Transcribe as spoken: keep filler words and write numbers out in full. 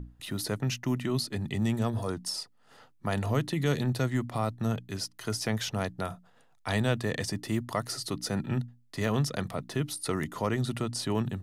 Q sieben Studios in Inning am Holz. Mein heutiger Interviewpartner ist Christian Gschneidner, einer der S E T-Praxisdozenten, der uns ein paar Tipps zur Recording-Situation im